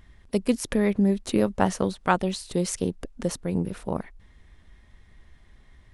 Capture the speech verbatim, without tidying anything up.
The good spirit moved three of Basil's brothers to escape the spring before.